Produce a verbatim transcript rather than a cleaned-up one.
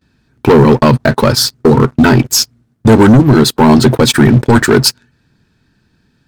plural of eques, or knights. There were numerous bronze equestrian portraits